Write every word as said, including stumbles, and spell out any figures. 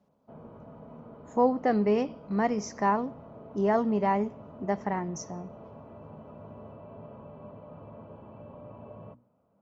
Fou també mariscal i almirall de França.